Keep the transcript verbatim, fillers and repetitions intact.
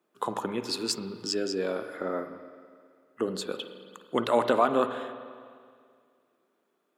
komprimiertes Wissen sehr, sehr äh, lohnenswert. Und auch da waren wir